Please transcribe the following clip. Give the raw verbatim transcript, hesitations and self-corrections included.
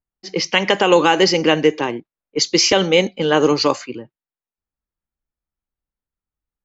estan catalogades en gran detall, especialment en la drosòfila.